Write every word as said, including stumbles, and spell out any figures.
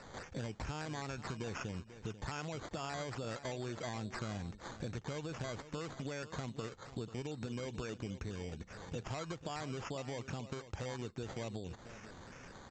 in a time-honored tradition with timeless styles that are always on trend. And Tecovas has first wear comfort with little to no break-in period. It's hard to find this level of comfort paired with this level of